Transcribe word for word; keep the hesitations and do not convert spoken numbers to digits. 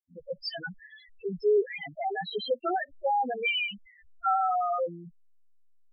그렇죠. কিন্তু হ্যাঁ বেলা শেষে তো একটা মানে